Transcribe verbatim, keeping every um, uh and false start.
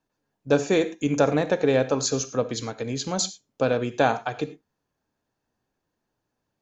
De fet, Internet ha creat els seus propis mecanismes per evitar aquest